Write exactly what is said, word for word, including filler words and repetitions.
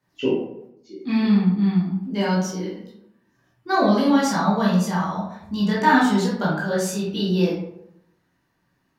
做解决。嗯嗯，了解。那我另外想要问一下哦，你的大学是本科系毕业？